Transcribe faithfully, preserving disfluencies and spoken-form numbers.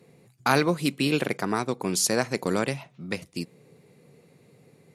Albo hipil recamado con sedas de colores, vestido